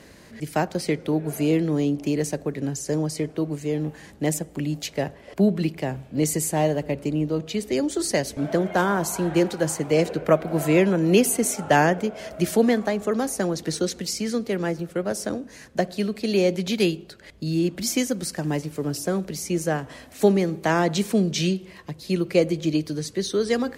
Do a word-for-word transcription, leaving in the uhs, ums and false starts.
De fato, acertou o governo em ter essa coordenação, acertou o governo nessa política pública necessária da carteirinha do autista e é um sucesso. Então está, assim, dentro da SEDEF, do próprio governo, a necessidade de fomentar a informação. As pessoas precisam ter mais informação daquilo que lhe é de direito. E precisa buscar mais informação, precisa fomentar, difundir aquilo que é de direito das pessoas. E é uma